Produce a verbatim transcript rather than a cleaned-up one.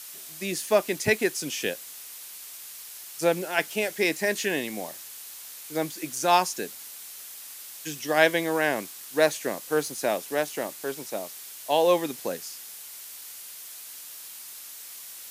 these fucking tickets and shit. Cause I'm I can't pay attention anymore. Cause I'm exhausted. Just driving around, restaurant, person's house, restaurant, person's house, all over the place.